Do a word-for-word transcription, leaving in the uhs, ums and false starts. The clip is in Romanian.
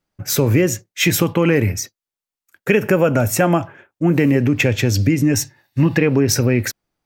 să o vezi și să o tolerezi. Cred că vă dați seama unde ne duce acest business, nu trebuie să vă explic.